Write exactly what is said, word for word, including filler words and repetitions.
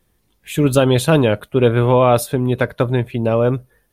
"Wśród zamieszania, które wywołała swym nietaktownym finałem."